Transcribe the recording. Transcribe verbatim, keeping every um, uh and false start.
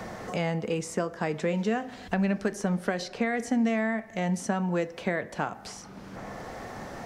and a silk hydrangea. I'm going to put some fresh carrots in there and some with carrot tops.